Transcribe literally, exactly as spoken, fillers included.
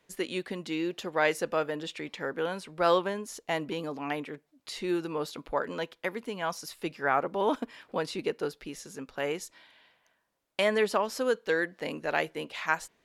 that you can do to rise above industry turbulence, relevance and being aligned are two of the most important. Like everything else is figure outable once you get those pieces in place. And there's also a third thing that I think has